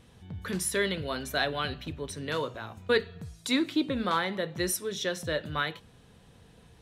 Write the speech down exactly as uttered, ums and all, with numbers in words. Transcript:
concerning ones that I wanted people to know about. But do keep in mind that this was just at my